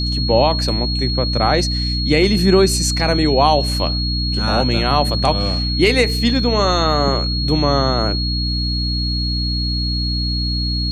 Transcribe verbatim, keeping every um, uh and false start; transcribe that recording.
kickbox há muito tempo atrás. E aí ele virou esses cara meio alfa, ah, homem tá. alfa e tal. Ah. E ele é filho de uma... De uma